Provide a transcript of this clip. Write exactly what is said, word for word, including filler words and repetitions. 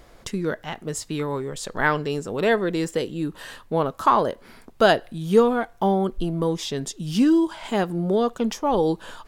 to your atmosphere or your surroundings or whatever it is that you want to call it. But your own emotions, you have more control